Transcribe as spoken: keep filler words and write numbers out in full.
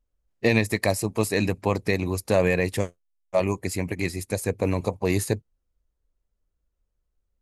En este caso, pues el deporte, el gusto de haber hecho algo que siempre quisiste hacer, pero nunca pudiste.